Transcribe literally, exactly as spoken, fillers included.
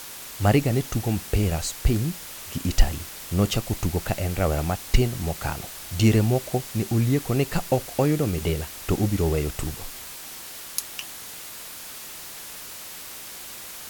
Mariga ne tugo mpira Spain gi Italy. Nochako tugo ka en rawera matin mokalo. Diere moko ne olieko ni ka ok oyudo midila to obiro weyo tugo.